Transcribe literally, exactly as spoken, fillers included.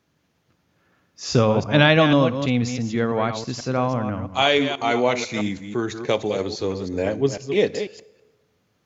So, and I don't know, Jameson, do you ever watch this at all or no? I, I watched the first couple episodes and that was it.